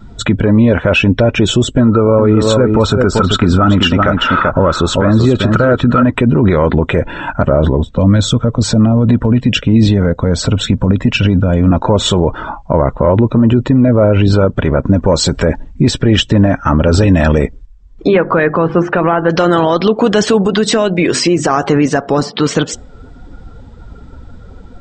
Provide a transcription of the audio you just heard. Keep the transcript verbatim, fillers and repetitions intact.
Srpski premijer Hašim Tači suspendovao i sve posete srpskih zvaničnika. Ova suspenzija će trajati do neke druge odluke. Razlog tome su, kako se navodi, političke izjave koje srpski političari daju na Kosovu. Ovakva odluka, međutim, ne važi za privatne posete. Iz Prištine, Amra Zajneli. Iako je kosovska vlada donela odluku da se ubuduće odbiju svi zahtevi za posetu srpskih